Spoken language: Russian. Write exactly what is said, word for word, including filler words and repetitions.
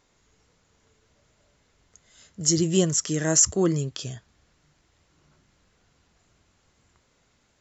деревенские раскольники